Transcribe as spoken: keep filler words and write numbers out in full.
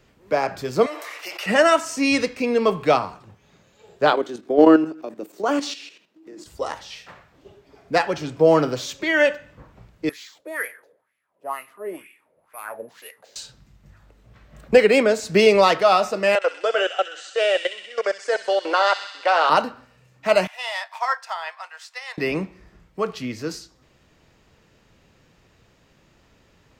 baptism, he cannot see the kingdom of God. That which is born of the flesh is flesh. That which is born of the Spirit is spirit. John three, five and six. Nicodemus, being like us, a man of limited understanding, human, sinful, not God, had a hard time understanding what Jesus